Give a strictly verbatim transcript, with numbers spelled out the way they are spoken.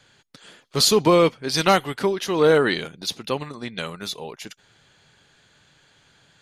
The suburb is an agricultural area and is predominantly known as Orchard.